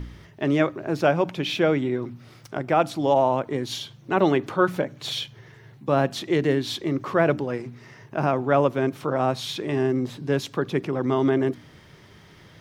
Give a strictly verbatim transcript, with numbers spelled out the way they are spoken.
And yet, as I hope to show you, uh, God's law is not only perfect, but it is incredibly uh, relevant for us in this particular moment. And